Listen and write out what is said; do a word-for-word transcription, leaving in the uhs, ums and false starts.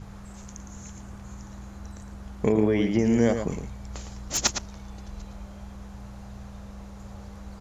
выйди нахуй